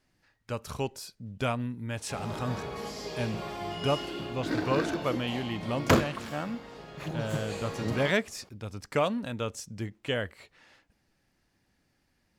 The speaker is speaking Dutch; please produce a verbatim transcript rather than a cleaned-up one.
dat God dan met ze aan de gang gaat. En dat was de boodschap waarmee jullie het land in zijn gegaan. Uh, dat het werkt, dat het kan en dat de kerk